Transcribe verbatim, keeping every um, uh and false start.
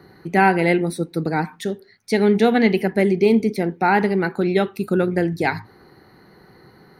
e l'elmo sotto braccio, c'era un giovane dei capelli identici al padre ma con gli occhi color del ghiaccio.